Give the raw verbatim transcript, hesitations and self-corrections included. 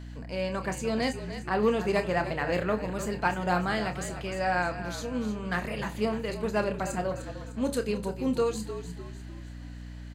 En ocasiones, algunos dirán que da pena verlo, como es el panorama en la que se queda pues, una relación después de haber pasado mucho tiempo juntos.